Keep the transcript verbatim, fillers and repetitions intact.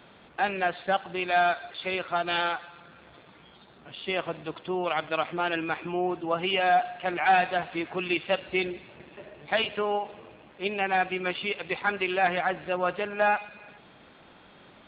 أن نستقبل شيخنا الشيخ الدكتور عبد الرحمن المحمود، وهي كالعادة في كل سبت، حيث إننا بمشيئة بحمد الله عز وجل